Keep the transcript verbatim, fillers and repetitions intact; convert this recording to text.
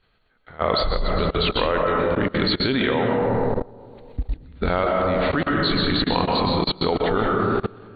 as has been described in a previous video, that the frequency response of this filter